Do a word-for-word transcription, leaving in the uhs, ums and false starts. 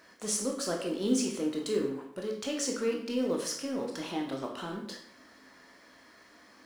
This looks like an easy thing to do, but it takes a great deal of skill to handle a punt.